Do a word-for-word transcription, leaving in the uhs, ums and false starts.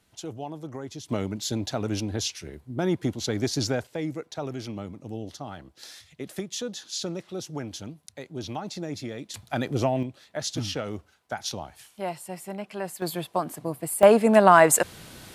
Of one of the greatest moments in television history. Many people say this is their favourite television moment of all time. It featured Sir Nicholas Winton. It was nineteen eighty-eight, and it was on Esther's mm. show, That's Life. Yes, so Sir Nicholas was responsible for saving the lives of